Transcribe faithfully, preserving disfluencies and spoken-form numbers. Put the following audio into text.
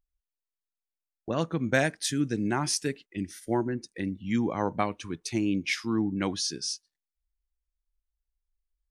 Welcome back to the Gnostic Informant, and you are about to attain true gnosis.